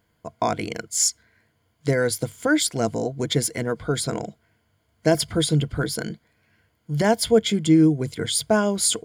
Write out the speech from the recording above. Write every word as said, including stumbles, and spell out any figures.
audience. There is the first level, which is interpersonal. That's person to person. That's what you do with your spouse